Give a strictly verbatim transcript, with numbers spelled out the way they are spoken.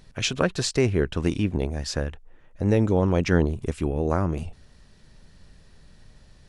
"I should like to stay here till the evening," I said, "and then go on my journey, if you will allow me."